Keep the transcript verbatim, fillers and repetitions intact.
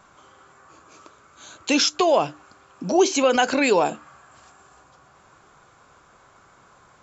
ты что гусева накрыла